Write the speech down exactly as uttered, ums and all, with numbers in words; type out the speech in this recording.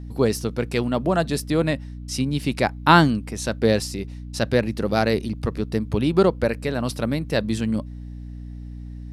questo, perché una buona gestione significa anche sapersi, saper ritrovare il proprio tempo libero, perché la nostra mente ha bisogno